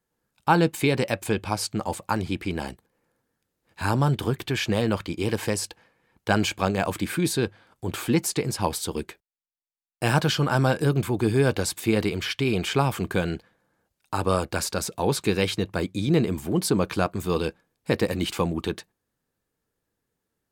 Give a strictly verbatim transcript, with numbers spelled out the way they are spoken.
Alle Pferdeäpfel passten auf Anhieb hinein. Hermann drückte schnell noch die Erde fest, dann sprang er auf die Füße und flitzte ins Haus zurück. Er hatte schon einmal irgendwo gehört, dass Pferde im Stehen schlafen können, aber dass das ausgerechnet bei ihnen im Wohnzimmer klappen würde, hätte er nicht vermutet.